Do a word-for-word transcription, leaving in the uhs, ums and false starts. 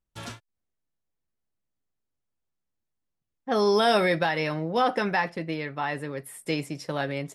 Hello, everybody, and welcome back to The Advisor with Stacey Chillemians.